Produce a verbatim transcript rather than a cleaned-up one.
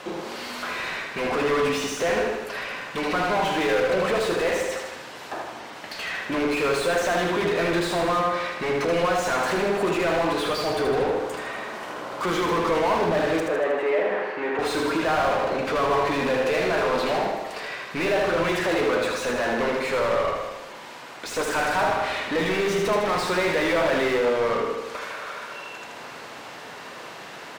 Donc au niveau du système. Donc maintenant je vais euh, conclure ce test. Donc euh, ce Acer Liquid M deux cent vingt, donc pour moi c'est un très bon produit à moins de soixante euros, que je recommande malgré sa d'A T M, mais pour ce prix là on peut avoir que des d'A T M malheureusement. Mais la colorimétrie elle est bonne sur cette dalle, donc euh, ça se rattrape. La luminosité en plein soleil d'ailleurs elle est... Euh,